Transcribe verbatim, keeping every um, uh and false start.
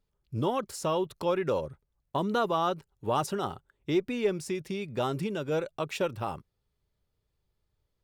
north south corridor, Ahmedabad, Vasna, APMC થી ગાંધીનગર અક્ષરધામ